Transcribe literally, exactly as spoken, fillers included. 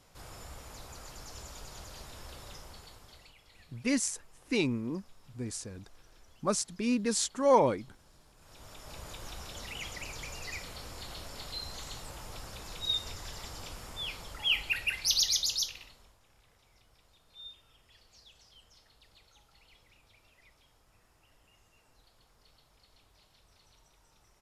"This thing," they said, "must be destroyed."